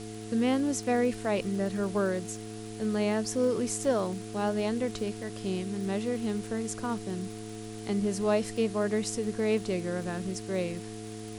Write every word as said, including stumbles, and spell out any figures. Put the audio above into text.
The man was very frightened at her words, and lay absolutely still while the undertaker came and measured him for his coffin, and his wife gave orders to the gravedigger about his grave.